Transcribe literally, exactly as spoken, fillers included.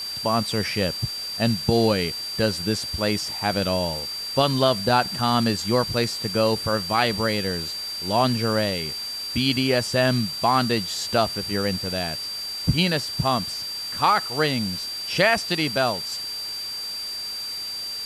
sponsorship, and boy, does this place have it all. Fun Love dot com is your place to go for vibrators, lingerie, B D S M bondage stuff if you're into that, penis pumps, cock rings, chastity belts,